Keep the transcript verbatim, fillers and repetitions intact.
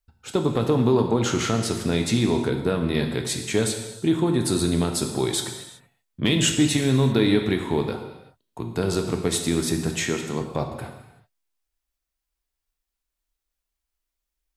чтобы потом было больше шансов найти его, когда мне, как сейчас, приходится заниматься поиском. Меньше пяти минут до ее прихода. Куда запропастилась эта чертова папка?